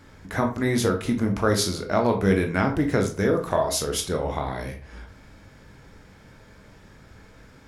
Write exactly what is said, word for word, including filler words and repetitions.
Companies are keeping prices elevated not because their costs are still high,